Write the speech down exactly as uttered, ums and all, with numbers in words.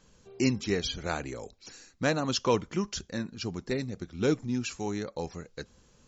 in Jazz Radio. Mijn naam is Code Kloet en zo meteen heb ik leuk nieuws voor je over het